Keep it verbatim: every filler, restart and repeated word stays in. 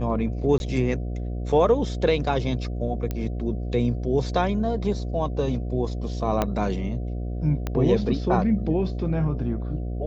senhora, imposto de renda. Fora os trem que a gente compra aqui de tudo, tem imposto, ainda desconta imposto do salário da gente. Imposto sobre imposto, né, Rodrigo?